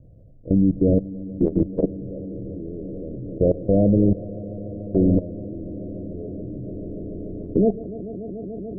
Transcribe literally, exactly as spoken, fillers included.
and you get the family.